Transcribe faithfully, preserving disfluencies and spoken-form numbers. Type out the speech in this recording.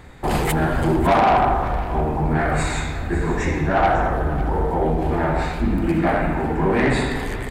Perturbar el comerç de proximitat o un comerç implicat i compromès